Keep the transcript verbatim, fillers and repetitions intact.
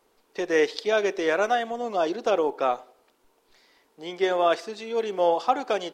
手で引き上げてやらない者がいるだろうか。人間は羊よりもはるかに